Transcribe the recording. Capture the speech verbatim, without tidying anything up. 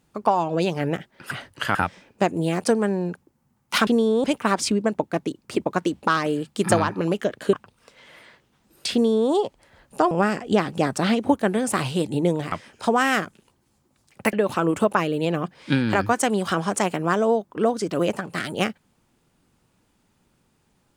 ก็กองไว้อย่างนั้นน่ะครับแบบนี้จนมันทำทีนี้ให้กราฟชีวิตมันปกติผิดปกติไปกิจวัตรมันไม่เกิดขึ้นทีนี้ต้องว่าอยากอยากจะให้พูดกันเรื่องสาเหตุนิดนึงค่ะเพราะว่าแต่โดยความรู้ทั่วไปเลยเนี่ยเนาะเราก็จะมีความเข้าใจกันว่าโรคโรคจิตเวชต่างๆเนี้ย